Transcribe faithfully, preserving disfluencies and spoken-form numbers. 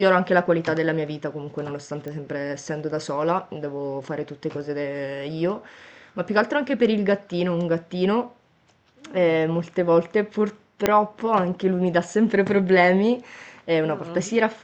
Miglioro anche la qualità della mia vita, comunque, nonostante sempre essendo da sola, devo fare tutte cose de- io, ma più che altro anche per il gattino, un gattino, eh, molte volte purtroppo anche lui mi dà sempre problemi, e una volta Mm. si raffredda